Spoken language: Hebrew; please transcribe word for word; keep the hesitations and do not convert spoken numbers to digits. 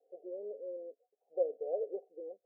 חוגים עם סוודר, יושבים,